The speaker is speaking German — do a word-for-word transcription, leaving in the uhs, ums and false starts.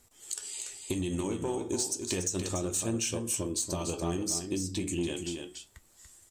In den Neubau ist der zentrale Fanshop von Stade Reims integriert.